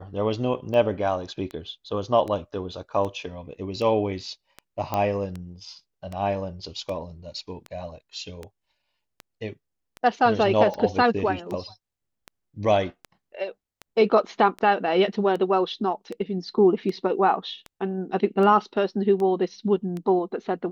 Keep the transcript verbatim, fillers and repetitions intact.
There was no never Gaelic speakers, so it's not like there was a culture of it. It was always the Highlands and Islands of Scotland that spoke Gaelic. So it that sounds like that's because South Wales, right? It, it got stamped out there. You had to wear the Welsh knot if in school if you spoke Welsh. And I think the last person who wore this wooden board that said the